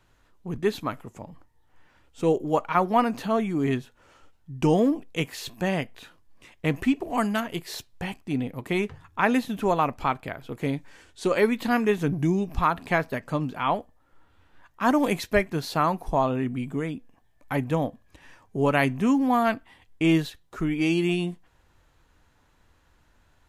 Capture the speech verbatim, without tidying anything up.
with this microphone. So what I want to tell you is, don't expect, and people are not expecting it, okay? I listen to a lot of podcasts, okay? So every time there's a new podcast that comes out, I don't expect the sound quality to be great. I don't. What I do want is creating